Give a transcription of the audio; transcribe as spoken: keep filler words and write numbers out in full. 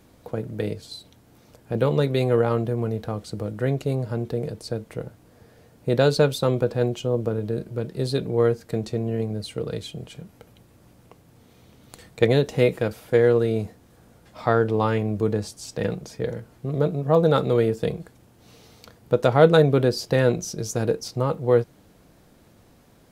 quite base. I don't like being around him when he talks about drinking, hunting, et cetera. He does have some potential, but it is, but is it worth continuing this relationship? Okay, I'm going to take a fairly hardline Buddhist stance here. Probably not in the way you think. But the hardline Buddhist stance is that it's not worth